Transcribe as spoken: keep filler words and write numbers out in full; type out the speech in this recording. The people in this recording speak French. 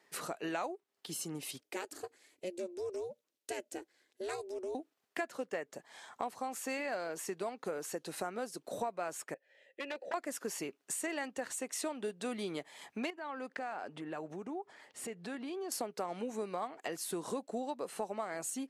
Lau, qui signifie quatre, et de buru, tête. Lau buru, quatre têtes. En français, euh, c'est donc euh, cette fameuse croix basque. Une croix, qu'est-ce que c'est? C'est l'intersection de deux lignes. Mais dans le cas du lau buru, ces deux lignes sont en mouvement, elles se recourbent, formant ainsi